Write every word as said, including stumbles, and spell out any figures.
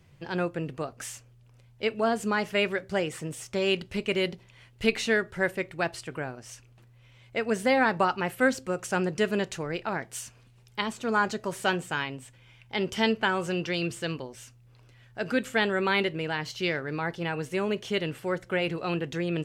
unopened books. It was my favorite place in staid, picketed, picture-perfect Webster Groves. It was there I bought my first books on the divinatory arts, astrological sun signs, and ten thousand dream symbols. A good friend reminded me last year, remarking I was the only kid in fourth grade who owned a dream